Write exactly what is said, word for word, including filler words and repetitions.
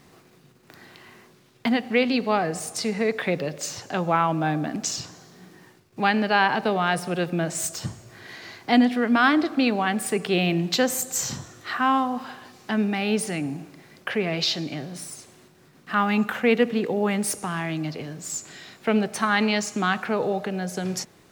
And it really was, to her credit, a wow moment, one that I otherwise would have missed. And it reminded me once again just how amazing creation is, how incredibly awe-inspiring it is, from the tiniest microorganism